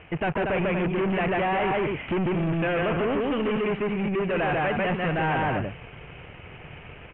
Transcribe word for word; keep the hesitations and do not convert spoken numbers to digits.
Et ça accompagne Kim Lacaille, qui ne retrouve sur les festivités de la fête nationale.